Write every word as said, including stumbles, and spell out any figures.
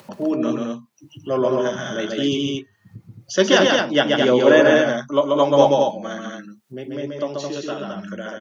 พูดเนาะเราลองหาอะไรที่สักอย่างอย่างเดียวก็ได้นะลองลองบอกออกมาไม่ไม่ไม่ต้องเชื่อตามก็ได้